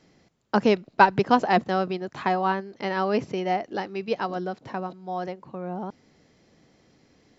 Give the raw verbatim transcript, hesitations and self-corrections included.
Okay, but because I've never been to Taiwan and I always say that like maybe I will love Taiwan more than Korea